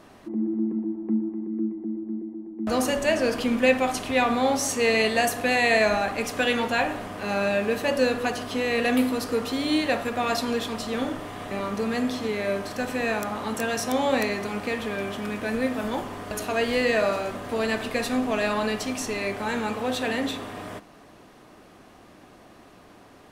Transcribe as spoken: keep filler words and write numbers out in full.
Dans cette thèse, ce qui me plaît particulièrement, c'est l'aspect euh, expérimental, euh, le fait de pratiquer la microscopie, la préparation d'échantillons. C'est un domaine qui est tout à fait euh, intéressant et dans lequel je, je m'épanouis vraiment. Travailler euh, pour une application pour l'aéronautique, c'est quand même un gros challenge.